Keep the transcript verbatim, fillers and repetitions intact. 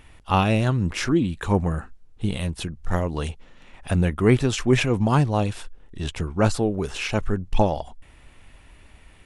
"I am Tree Comber," he answered proudly, "and the greatest wish of my life is to wrestle with Shepherd Paul."